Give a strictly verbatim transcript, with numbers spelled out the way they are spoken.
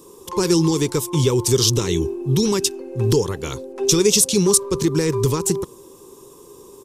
Павел Новиков и я утверждаю, думать дорого. Человеческий мозг потребляет двадцать процентов